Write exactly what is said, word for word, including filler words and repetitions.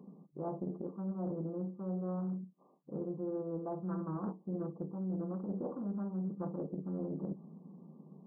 la sensación de no es solo el de las mamás, sino que también hemos crecido con esa música precisamente.